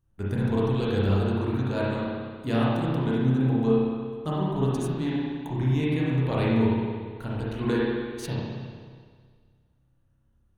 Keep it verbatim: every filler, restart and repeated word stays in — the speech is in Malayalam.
നഗരത്തിന് പുറത്തുള്ള ഗതാഗതക്കുരുക്ക് കാരണം യാത്ര തുടരുന്നതിന് മുമ്പ് നമ്മൾ കുറച്ച് സമയം കുടുങ്ങിയേക്കാമെന്ന് പറയുമ്പോൾ കണ്ടക്ടറുടെ ശബ്ദം